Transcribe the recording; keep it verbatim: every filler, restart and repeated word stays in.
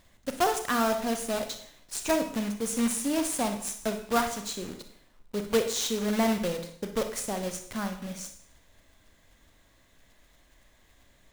The first hour of her search strengthened the sincere sense of gratitude with which she remembered the bookseller's kindness.